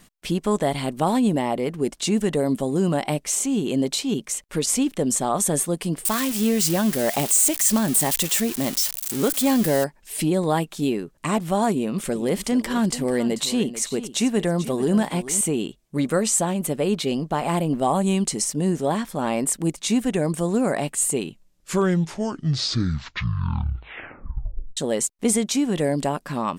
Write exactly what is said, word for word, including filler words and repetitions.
People that had volume added with Juvederm Voluma X C in the cheeks perceived themselves as looking five years younger at six months after treatment. Look younger, feel like you. Add volume for lift and contour in the cheeks with Juvederm Voluma X C. Reverse signs of aging by adding volume to smooth laugh lines with Juvederm Volure X C. For important safety, visit Juvederm dot com.